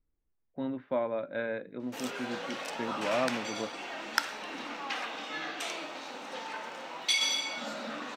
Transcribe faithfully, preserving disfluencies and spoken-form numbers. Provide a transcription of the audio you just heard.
Quando fala, eh, eu não consigo te perdoar, mas eu gosto